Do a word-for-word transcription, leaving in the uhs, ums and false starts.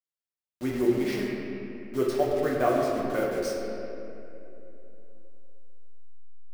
with your mission, your top three values, and your purpose.